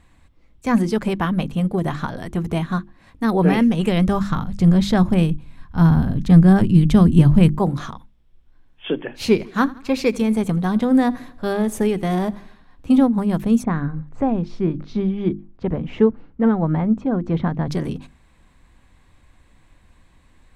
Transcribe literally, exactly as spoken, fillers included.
这样子就可以把每天过得好了，对不对哈？那我们每一个人都好，整个社会呃，整个宇宙也会共好。是的，是好，这是今天在节目当中呢，和所有的听众朋友分享《在世之日》这本书。那么我们就介绍到这里。